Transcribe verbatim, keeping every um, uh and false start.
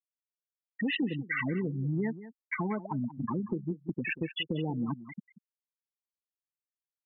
Zwischen dem Teil und mir schauert ein breite, wichtiger Schriftsteller Max